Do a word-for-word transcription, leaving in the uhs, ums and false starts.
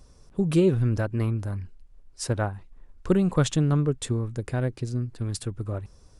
"Who gave him that name, then?" said I, putting question number two of the catechism to Mister Peggotty.